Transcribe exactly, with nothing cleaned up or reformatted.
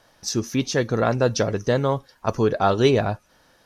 Sufiĉe granda ĝardeno apud alia.